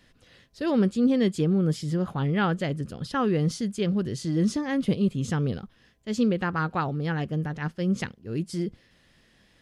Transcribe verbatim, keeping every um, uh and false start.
所以我们今天的节目呢，其实会环绕在这种校园事件或者是人身安全议题上面了。在性别大八卦，我们要来跟大家分享有一支